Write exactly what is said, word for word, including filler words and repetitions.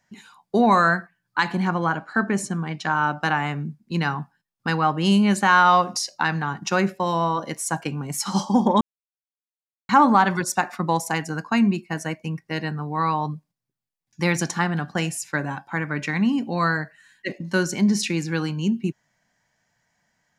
Or I can have a lot of purpose in my job, but I'm, you know, my well-being is out. I'm not joyful. It's sucking my soul. I have a lot of respect for both sides of the coin because I think that in the world, there's a time and a place for that part of our journey, or those industries really need people.